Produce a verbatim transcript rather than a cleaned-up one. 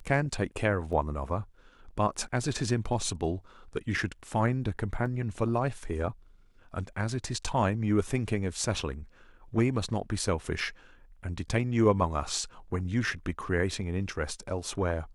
can take care of one another, but as it is impossible that you should find a companion for life here, and as it is time you are thinking of settling, we must not be selfish and detain you among us when you should be creating an interest elsewhere.